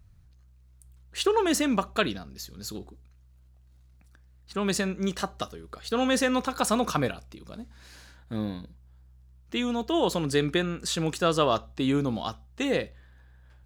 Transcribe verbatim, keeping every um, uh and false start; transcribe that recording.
人の目線ばっかりなんですよね、すごく。人の目線に立ったというか、人の目線の高さのカメラっていうかね。うん。っていうのと、その前編下北沢っていうのもあって、